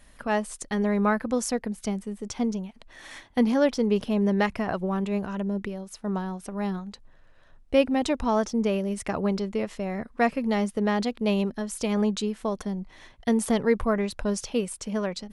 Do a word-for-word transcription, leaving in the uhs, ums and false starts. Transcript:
quest and the remarkable circumstances attending it, and Hillerton became the mecca of wandering automobiles for miles around. Big metropolitan dailies got wind of the affair, recognized the magic name of Stanley G. Fulton, and sent reporters post-haste to Hillerton.